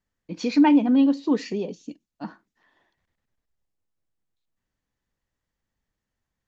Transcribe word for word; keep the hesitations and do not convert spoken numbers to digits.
其实买点他们那个速食也行啊。